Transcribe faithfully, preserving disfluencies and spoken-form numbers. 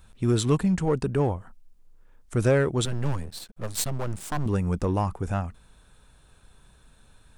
He was looking toward the door, for there was a noise of someone fumbling with the lock without.